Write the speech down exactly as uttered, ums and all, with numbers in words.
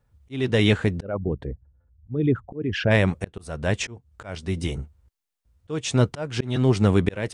или доехать до работы. Мы легко решаем эту задачу каждый день. Точно так же не нужно выбирать